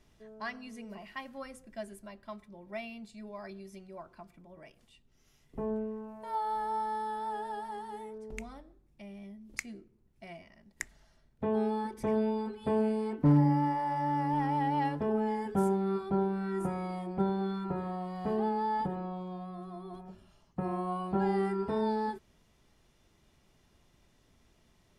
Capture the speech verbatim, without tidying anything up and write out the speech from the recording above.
I'm using my high voice because it's my comfortable range. You are using your comfortable range. But one and two and but come ye back when summer's in the meadow, or when the